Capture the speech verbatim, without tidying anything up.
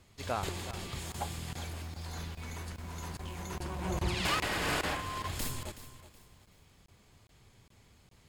Fica.